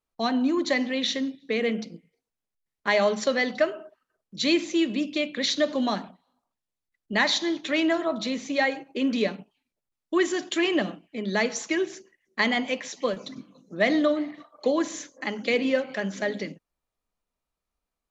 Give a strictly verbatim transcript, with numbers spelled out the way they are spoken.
on new generation parenting. I also welcome J C V K Krishna Kumar, National Trainer of J C I India, who is a trainer in life skills and an expert, well-known course and career consultant.